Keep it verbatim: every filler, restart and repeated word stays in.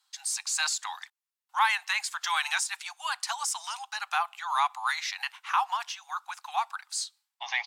success story. Ryan, thanks for joining us. If you would, tell us a little bit about your operation and how much you work with cooperatives. Well, thanks